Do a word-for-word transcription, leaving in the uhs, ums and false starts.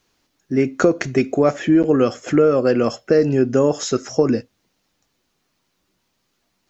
Les coques des coiffures, leurs fleurs et leurs peignes d'or se frôlaient.